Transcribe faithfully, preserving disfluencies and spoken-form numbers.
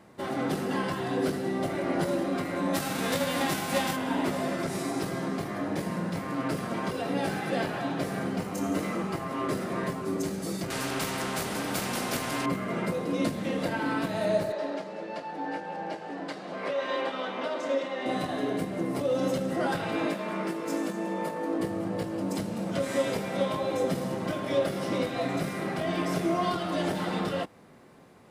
Makes you wonder how